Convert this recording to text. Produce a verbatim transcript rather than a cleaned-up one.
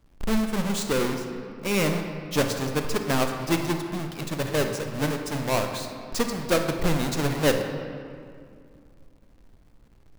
him from whose stays, and, just as the titmouse digs its beak into the heads of linnets and larks, Tit dug the pin into the head